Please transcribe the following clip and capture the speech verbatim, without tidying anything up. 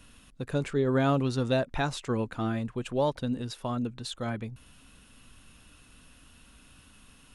The country around was of that pastoral kind which Walton is fond of describing.